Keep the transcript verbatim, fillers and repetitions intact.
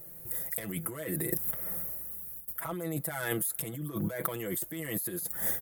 and regretted it? How many times can you look back on your experiences